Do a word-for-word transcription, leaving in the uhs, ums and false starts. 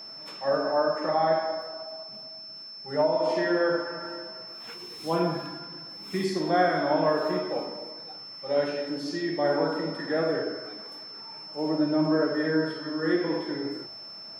our, our tribe. We all share one piece of land, all our people. But as you can see, by working together over the number of years, we were able to